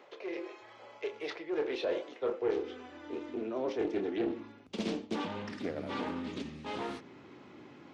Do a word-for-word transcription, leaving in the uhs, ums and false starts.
Es que, es que yo deprisa y claro, pues no se entiende bien. Qué agradable.